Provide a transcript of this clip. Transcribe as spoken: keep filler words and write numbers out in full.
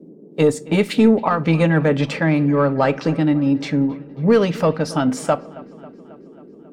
is if you are vegan or vegetarian, you are likely going to need to really focus on supplements